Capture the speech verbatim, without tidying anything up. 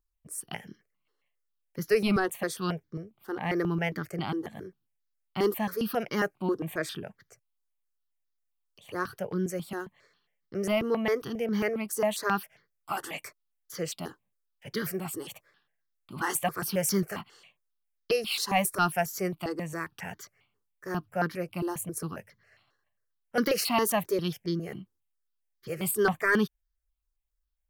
Sam. Bist du jemals verschwunden, von einem Moment auf den anderen? Einfach wie vom Erdboden verschluckt. Ich lachte unsicher, im selben Moment, in dem Henrik sehr scharf »Godric«, zischte. »Wir dürfen das nicht. Du weißt doch, was Hyacinthe...« »Ich scheiß drauf, was Cynthia gesagt hat«, gab Godric gelassen zurück. »Und ich scheiß auf die Richtlinien. Wir wissen noch gar nicht,